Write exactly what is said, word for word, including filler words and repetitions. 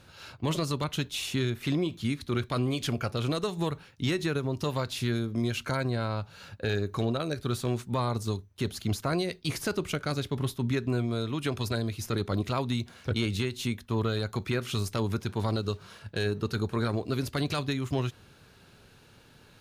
Można zobaczyć filmiki, w których pan niczym Katarzyna Dowbor jedzie remontować mieszkania komunalne, które są w bardzo kiepskim stanie i chce to przekazać po prostu biednym ludziom. Poznajemy historię pani Klaudii, tak. jej dzieci, które jako pierwsze zostały wytypowane do, do tego programu. No więc pani Klaudia już może...